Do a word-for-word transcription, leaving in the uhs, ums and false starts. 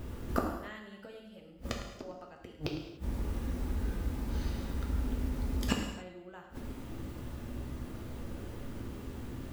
ก่อนหน้านี้ก็ยังเห็นตัวปกติดีใครรู้ล่ะ